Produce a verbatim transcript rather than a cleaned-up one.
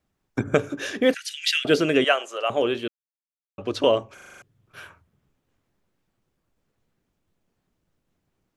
因为他从小就是那个样子，然后我就觉得不错。